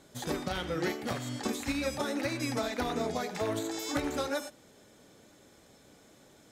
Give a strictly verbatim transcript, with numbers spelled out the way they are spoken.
The Bambury Cross, to see a fine lady ride on a white horse, rings on a